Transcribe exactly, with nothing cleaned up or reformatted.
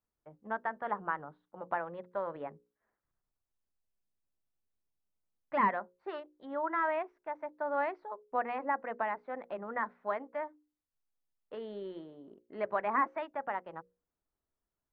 no tanto las manos, como para unir todo bien. Claro, sí, y una vez que haces todo eso, pones la preparación en una fuente y le pones aceite para que no.